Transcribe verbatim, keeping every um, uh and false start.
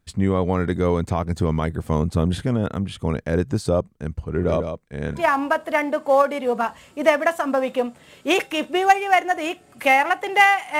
Just knew I wanted to go and talk into a microphone, so I'm just gonna I'm just going to edit this up and put it up. And fifty-two കോടി രൂപ ഇത് എവിടെ സംഭവിക്കും? ഈ കിഫ്ബി വഴി വരുന്നത് ഈ കേരളത്തിന്റെ